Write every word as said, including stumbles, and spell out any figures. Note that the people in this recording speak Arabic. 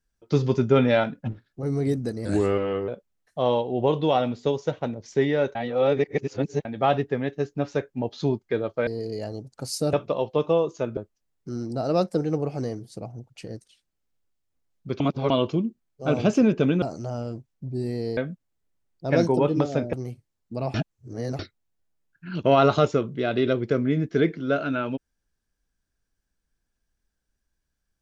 تظبط الدنيا يعني. مهمة جدا يعني. و اه وبرضو على مستوى الصحة النفسية يعني، آه، يعني بعد التمرين تحس نفسك مبسوط كده، يعني بتكسر. فيبدأ أو طاقة سلبية. مم، لا انا بعد التمرين بروح انام بصراحة، ما كنتش قادر. بتقوم تتمرن على طول. أنا اه بحس مش، إن التمرين لا انا ب... انا بعد كان جواك التمرين مثلا كان- يعني بروح يعني. هو على حسب يعني، لو تمرين رجل لا أنا